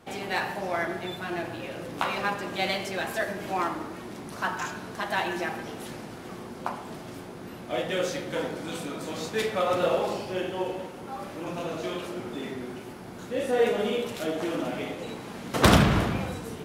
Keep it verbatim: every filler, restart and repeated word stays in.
Do that form in front of you. So you have to get into a certain form, kata, kata in Japanese. 相手をしっかり崩す、そして体をしっかりとこの形を作っていく。で、最後に相手を投げる。